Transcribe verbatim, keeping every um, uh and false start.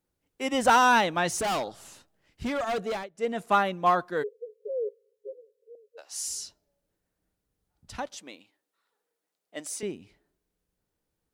It is I, myself. Here are the identifying markers. Touch me and see.